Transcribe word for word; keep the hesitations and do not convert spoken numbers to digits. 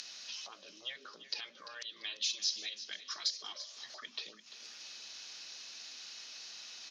under near contemporary mentions made by Prosper Quintin.